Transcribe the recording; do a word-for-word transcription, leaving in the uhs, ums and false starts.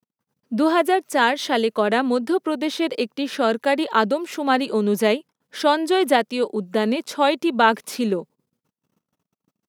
দুহাজার চার সালে করা মধ্যপ্রদেশের একটি সরকারি আদমশুমারি অনুযায়ী, সঞ্জয় জাতীয় উদ্যানে ছয়টি বাঘ ছিল।